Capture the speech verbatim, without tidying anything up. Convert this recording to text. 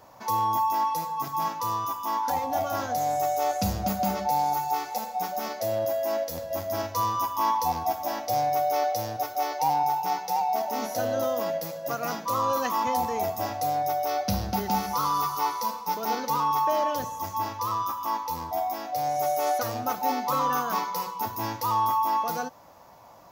San Martín Pera.